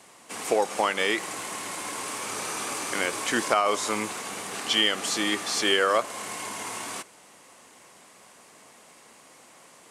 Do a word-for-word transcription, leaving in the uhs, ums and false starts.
four point eight in a two thousand G M C Sierra.